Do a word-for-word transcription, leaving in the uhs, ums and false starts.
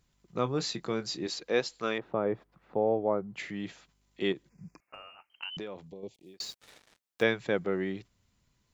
Number sequence is S nine five four one three eight. Date of birth is ten February